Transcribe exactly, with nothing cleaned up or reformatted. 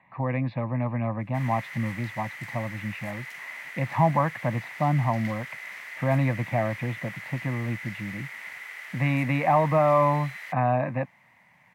recordings over and over and over again, watch the movies, watch the television shows. It's homework, but it's fun homework for any of the characters, but particularly for Judy. The the elbow uh, that